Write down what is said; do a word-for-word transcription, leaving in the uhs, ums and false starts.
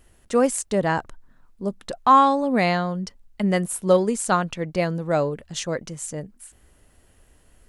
Joyce stood up, looked all around, and then slowly sauntered down the road a short distance.